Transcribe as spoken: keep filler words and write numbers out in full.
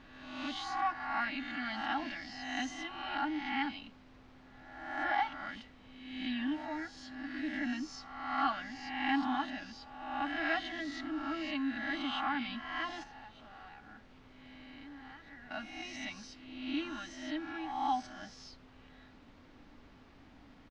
which struck our ignorant elders as simply uncanny. For Edward, the uniforms, accoutrements, colors, and mottos of the regiments composing the British Army had a special glamour. In the matter of facings, he was simply faultless.